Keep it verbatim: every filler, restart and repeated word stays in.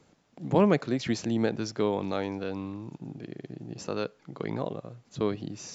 one of my colleagues recently met this girl online, then they, they started going out lah. So he's